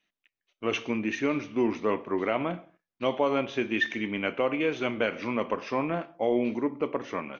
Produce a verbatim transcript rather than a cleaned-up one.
Les condicions d'ús del programa no poden ser discriminatòries envers una persona o un grup de persones.